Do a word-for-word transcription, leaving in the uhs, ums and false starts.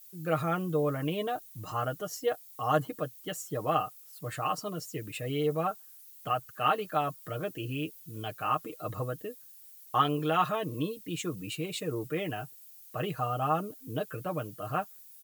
ग्रहान्दोलनेन भारतस्य आधिपत्यस्य वा स्वशासनस्य विषये वा तात्कालिका प्रगतिः न कापि अभवत्, आङ्ग्लाः नीतिषु विशेषरूपेण परिहारान् न कृतवन्तः,